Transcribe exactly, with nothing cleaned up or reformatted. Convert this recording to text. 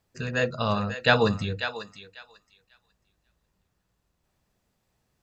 तो लगता है, अ, क्या बोलती हो?